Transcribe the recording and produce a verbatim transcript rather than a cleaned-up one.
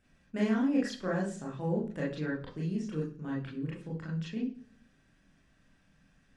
May I express a hope that you're pleased with my beautiful country?